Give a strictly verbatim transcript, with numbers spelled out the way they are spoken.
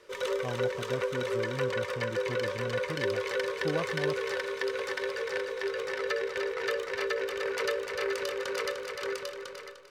او مقدسو ځایونو د خوندیتوب ژمنه کړې وه، خو وخت ناوخت